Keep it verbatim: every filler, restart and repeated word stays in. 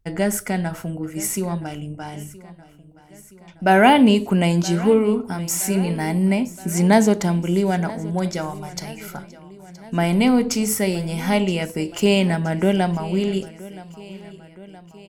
Madagascar na funguvisiwa mbalimbali. Barani kuna nchi huru hamsini na nne zinazotambuliwa na Umoja wa Mataifa. Maeneo tisa yenye hali ya pekee na madola mawili